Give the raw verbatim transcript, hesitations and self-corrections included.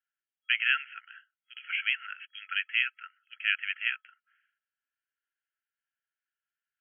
Begränsa mig och då försvinner spontaniteten och kreativiteten.